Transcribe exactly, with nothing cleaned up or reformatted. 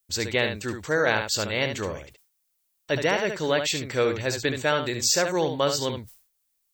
again through prayer apps on Android. A data collection code has been found in several Muslim